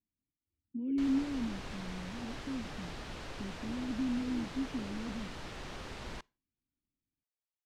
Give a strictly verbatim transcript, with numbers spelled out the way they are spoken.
Mo rí i ní ọ̀nà tààrà lọ́pọ̀ ìgbà, tẹ̀síwájú lórí títẹ̀wọ́gbà.